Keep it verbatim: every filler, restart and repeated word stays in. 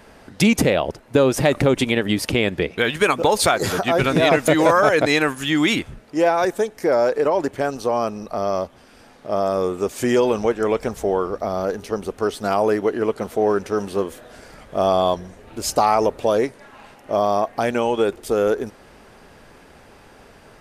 detailed those head coaching interviews can be. Yeah, you've been on both sides of it. You've been on the interviewer and the interviewee. Yeah, I think uh, it all depends on uh, uh, the feel and what you're looking for uh, in terms of personality, what you're looking for in terms of um, the style of play. Uh, I know that uh, in